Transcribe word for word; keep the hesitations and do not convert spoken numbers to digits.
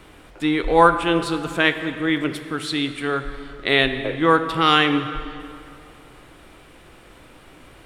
the origins of the faculty grievance procedure, and your time